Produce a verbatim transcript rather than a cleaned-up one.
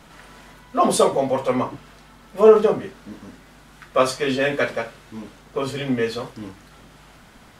L'homme sans comportement, valeur bien. Parce que j'ai un quatre quatre, construire une maison,